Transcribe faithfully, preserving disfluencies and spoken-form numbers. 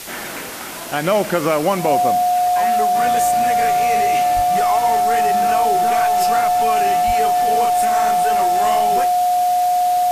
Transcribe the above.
I know because I won both of them. I'm the realest nigga in it. You already know. Got trap of the year four times in a row.